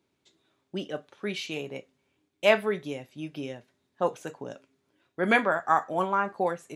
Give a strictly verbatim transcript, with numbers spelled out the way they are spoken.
We appreciate it. Every gift you give helps equip. Remember, our online course